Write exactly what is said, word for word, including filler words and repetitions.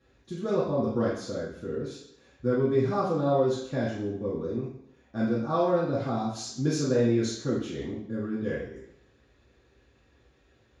To dwell upon the bright side first, there will be half an hour's casual bowling and an hour and a half's miscellaneous coaching every day.